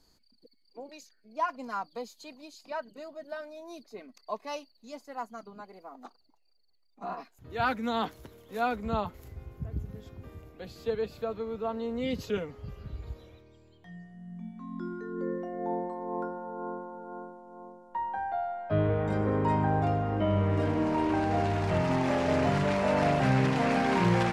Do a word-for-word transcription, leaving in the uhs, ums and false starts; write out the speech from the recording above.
Mówisz, Jagna, bez ciebie świat byłby dla mnie niczym. Okej? Okay? Jeszcze raz na dół nagrywamy. Ach. Jagna! Jagna! Tak, Zbyszku? Bez ciebie świat byłby dla mnie niczym.